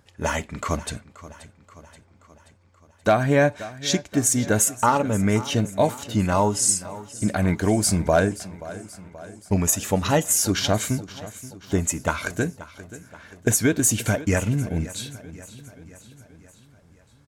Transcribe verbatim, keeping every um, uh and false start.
leiden konnte. Daher schickte sie das arme Mädchen oft hinaus in einen großen Wald, um es sich vom Hals zu schaffen, denn sie dachte, es würde sich verirren und